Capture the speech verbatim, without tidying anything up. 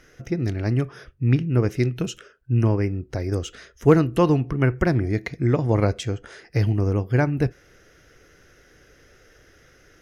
en el año mil novecientos noventa y dos. Fueron todo un primer premio, y es que Los Borrachos es uno de los grandes